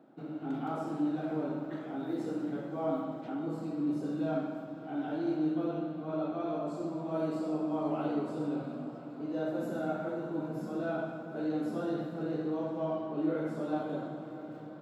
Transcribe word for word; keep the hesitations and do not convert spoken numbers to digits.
عن عاصم بن الأحول عن عيسى بن حبان عن مسلم بن سلام عن علي بن طلق قال قال رسول الله صلى الله عليه وسلم إذا فسى أحدكم في الصلاة فلينصرف فليتوضأ وليعد صلاته.